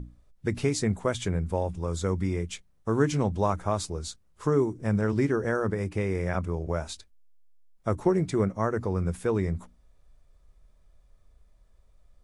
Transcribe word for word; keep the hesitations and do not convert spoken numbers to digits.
The case in question involved Los O B H, original block hustlers, crew, and their leader Arab aka Abdul West. According to an article in the Philly Inquirer,